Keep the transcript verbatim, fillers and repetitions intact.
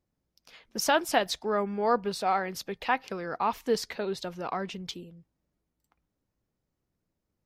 The sunsets grow more bizarre and spectacular off this coast of the Argentine.